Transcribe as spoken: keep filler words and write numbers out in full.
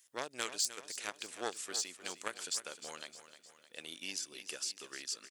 Rod noticed that the captive wolf received no breakfast that morning, and he easily guessed the reason.